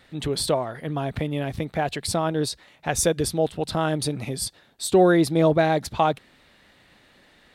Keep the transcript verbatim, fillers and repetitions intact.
into a star, in my opinion. I think Patrick Saunders has said this multiple times in his stories, mailbags, podcasts.